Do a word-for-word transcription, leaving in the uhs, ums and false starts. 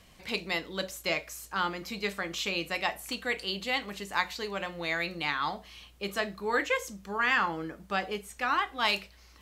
pigment lipsticks um, in two different shades. I got Secret Agent, which is actually what I'm wearing now. It's a gorgeous brown, but it's got like